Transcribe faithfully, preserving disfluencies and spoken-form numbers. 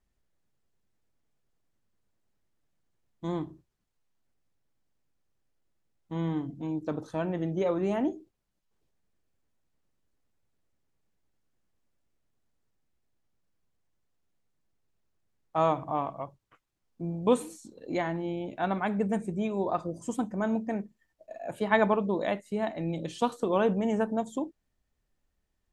امم. امم. انت بتخيرني بين دي او دي يعني؟ اه اه اه. بص يعني انا معاك جدا في دي، وأخ- وخصوصا كمان ممكن في حاجه برضو وقعت فيها، ان الشخص القريب مني ذات نفسه